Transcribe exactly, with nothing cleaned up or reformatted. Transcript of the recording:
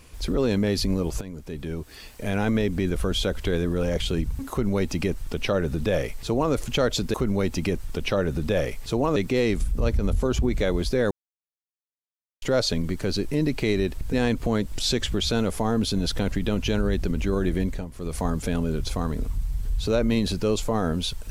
It's a really amazing little thing that they do, and I may be the first secretary that really actually couldn't wait to get the chart of the day. So one of the charts that they couldn't wait to get the chart of the day. So one they gave, like in the first week I was there, stressing because it indicated nine point six percent of farms in this country don't generate the majority of income for the farm family that's farming them. So that means that those farms